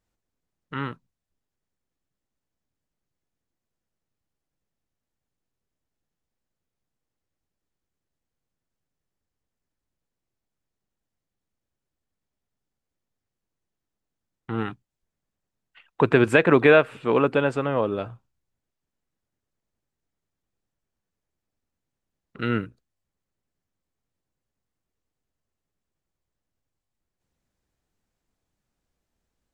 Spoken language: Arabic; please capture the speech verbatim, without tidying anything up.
امم. امم. كنت بتذاكر وكده في اولى تانية ثانوي ولا؟ امم.